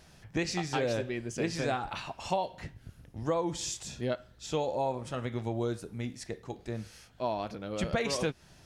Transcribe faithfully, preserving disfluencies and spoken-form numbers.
This is actually uh, mean the same this thing. Is a hock roast. Yeah. Sort of. I'm trying to think of the words that meats get cooked in. Oh, I don't know. Do you uh, baste them?